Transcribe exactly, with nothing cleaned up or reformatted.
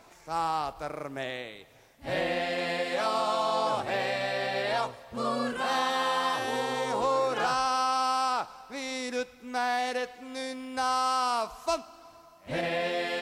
Pater mee. Heo, heo, hoera, hoera. Wie doet mij dit nu na van? Hey.